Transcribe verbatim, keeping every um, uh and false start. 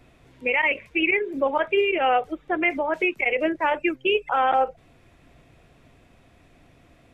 मेरा एक्सपीरियंस बहुत ही उस समय बहुत ही टेरिबल था, क्योंकि